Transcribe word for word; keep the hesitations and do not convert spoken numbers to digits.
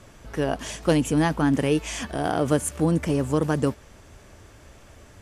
Conexiunea cu Andrei, vă spun că e vorba de o